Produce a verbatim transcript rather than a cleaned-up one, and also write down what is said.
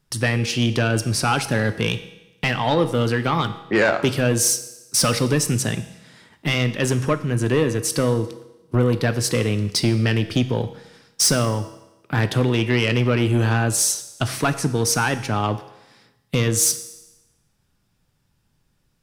Then she does massage therapy, and all of those are gone. Yeah. Because social distancing. And as important as it is, it's still really devastating to many people. So I totally agree. Anybody who has a flexible side job is